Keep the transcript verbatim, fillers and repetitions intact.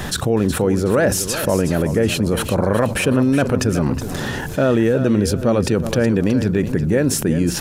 is calling for his arrest following allegations of corruption and nepotism. Earlier, the municipality obtained an interdict against the youth